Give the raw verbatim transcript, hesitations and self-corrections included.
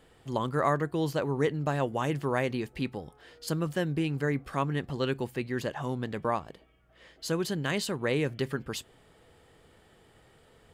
Longer articles that were written by a wide variety of people, some of them being very prominent political figures at home and abroad. So it's a nice array of different perspectives.